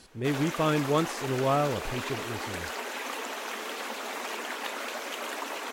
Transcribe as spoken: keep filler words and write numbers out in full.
May we find once in a while a patient listener.